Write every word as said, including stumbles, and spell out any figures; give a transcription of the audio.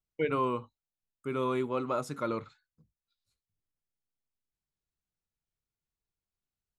pero, pero igual va, hace calor.